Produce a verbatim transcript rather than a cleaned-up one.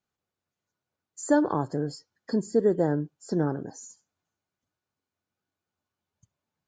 Some authors consider them synonymous.